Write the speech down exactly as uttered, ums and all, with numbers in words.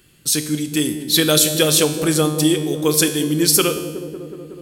sécurité. C'est la situation présentée au Conseil des ministres